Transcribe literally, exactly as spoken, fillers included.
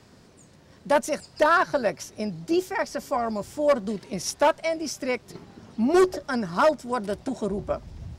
dat zich dagelijks in diverse vormen voordoet in stad en district, moet een halt worden toegeroepen.